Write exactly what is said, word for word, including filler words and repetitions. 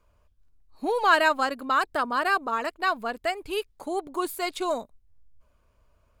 હું મારા વર્ગમાં તમારા બાળકના વર્તનથી ખૂબ ગુસ્સે છું!